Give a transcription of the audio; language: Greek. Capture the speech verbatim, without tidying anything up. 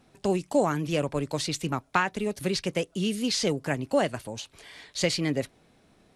Το οικό αντιαεροπορικό σύστημα Patriot βρίσκεται ήδη σε ουκρανικό έδαφος. Σε συνέντευξη